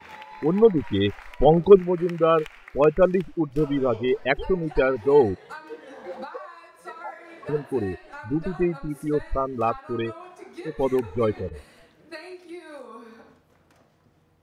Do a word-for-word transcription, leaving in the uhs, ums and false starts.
অন্যদিকে পঙ্কজ মজুমদার পঁয়তাল্লিশ ঊর্ধ্ব বিভাগে একশো মিটার দৌড় করে দুটিতেই তৃতীয় স্থান লাভ করে পদক জয় করে।